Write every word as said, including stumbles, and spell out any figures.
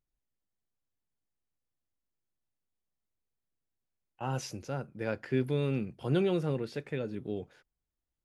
아, 진짜? 내가 그분 번역 영상으로 시작해가지고